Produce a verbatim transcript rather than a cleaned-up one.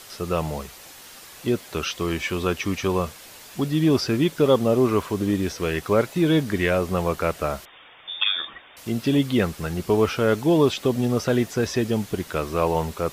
отправиться домой. «Это что еще за чучело?» – удивился Виктор, обнаружив у двери своей квартиры грязного кота. Интеллигентно, не повышая голос, чтобы не насолить соседям, приказал он коту.